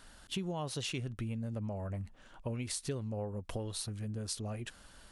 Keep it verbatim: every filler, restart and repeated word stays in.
She was as she had been in the morning, only still more repulsive in this light.